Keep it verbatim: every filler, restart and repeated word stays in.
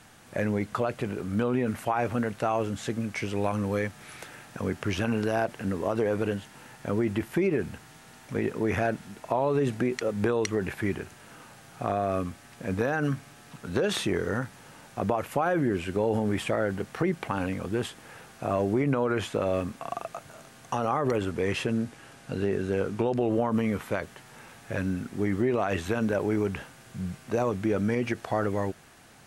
And we collected a million five hundred thousand signatures along the way, and we presented that and other evidence, and we defeated. We we had all these be, uh, bills were defeated, um, and then this year, about five years ago, when we started the pre-planning of this, uh, we noticed um, on our reservation the the global warming effect, and we realized then that we would that would be a major part of our